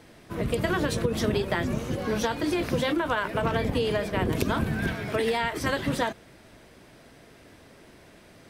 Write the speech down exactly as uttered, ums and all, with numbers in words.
Aquesta és la responsabilitat. Nosaltres ja hi posem la, la valentia i les ganes, no? Però ja s'ha de posar